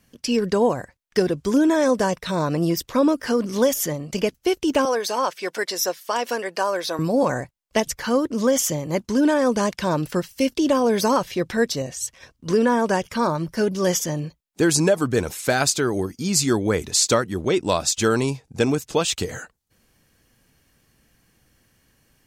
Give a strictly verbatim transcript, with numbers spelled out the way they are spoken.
to your door. Go to Blue Nile dot com and use promo code LISTEN to get fifty dollars off your purchase of five hundred dollars or more. That's code LISTEN at Blue Nile dot com for fifty dollars off your purchase. Blue Nile dot com, code LISTEN. There's never been a faster or easier way to start your weight loss journey than with PlushCare.